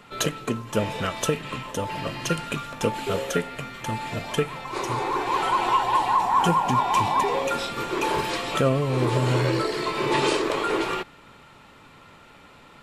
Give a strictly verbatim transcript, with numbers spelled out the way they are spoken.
Take a dump now, take a dump now, take a dump now, take a dump now, take a dump. Do, do, do, do, do, do. Go.